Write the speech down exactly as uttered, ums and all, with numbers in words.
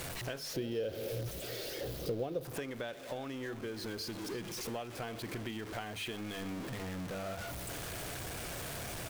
That's the uh, the wonderful thing about owning your business. It's, it's a lot of times it can be your passion, and and uh,